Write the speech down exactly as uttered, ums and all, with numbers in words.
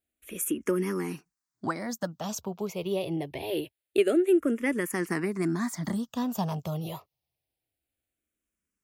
Necesito un L A. Where's the best pupusería in the Bay? ¿Y dónde encontrar la salsa verde más rica en San Antonio?